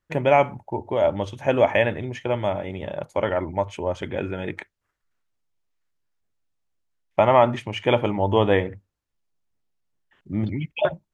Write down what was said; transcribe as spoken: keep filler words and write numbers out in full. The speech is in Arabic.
كان بيلعب كو- كو- ماتشات حلوه احيانا. ايه المشكله ما يعني اتفرج على الماتش واشجع الزمالك؟ فانا ما عنديش مشكله في الموضوع ده يعني. مين بقى؟